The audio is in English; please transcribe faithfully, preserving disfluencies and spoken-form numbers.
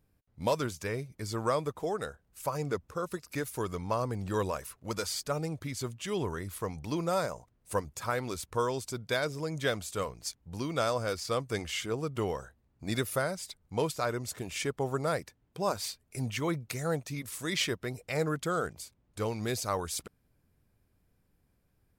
Mother's Day is around the corner. Find the perfect gift for the mom in your life with a stunning piece of jewelry from Blue Nile. From timeless pearls to dazzling gemstones, Blue Nile has something she'll adore. Need it fast? Most items can ship overnight. Plus, enjoy guaranteed free shipping and returns. Don't miss our special